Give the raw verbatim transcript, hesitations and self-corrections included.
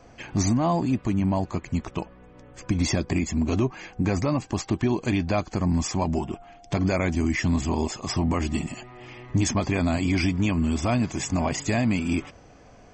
знал и понимал как никто. В пятьдесят третьем году Газданов поступил редактором на «Свободу», тогда радио еще называлось «Освобождение». Несмотря на ежедневную занятость новостями и